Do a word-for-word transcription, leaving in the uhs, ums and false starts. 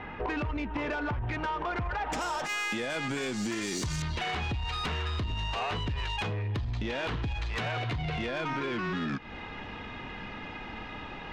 दिलों नी तेरा लक ना मरोड़ा खा yeah baby yeah yeah yeah baby